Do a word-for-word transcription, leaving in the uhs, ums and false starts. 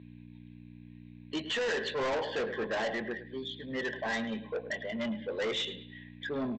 The turrets were also provided with dehumidifying equipment and insulation to